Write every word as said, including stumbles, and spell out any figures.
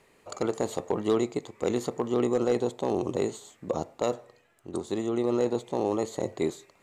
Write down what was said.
कर लेते हैं सपोर्ट जोड़ी की। तो पहली सपोर्ट जोड़ी बन रही है दोस्तों उन्नीस बहत्तर, दूसरी जोड़ी बन रही है दोस्तों उन्नीस सैंतीस।